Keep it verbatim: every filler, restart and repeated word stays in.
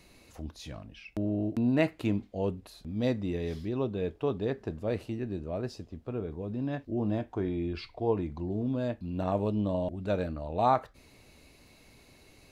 funkcioniš. U nekim od medija je bilo da je to dete dve hiljade dvadeset prve. godine u nekoj školi glume navodno udareno lakt.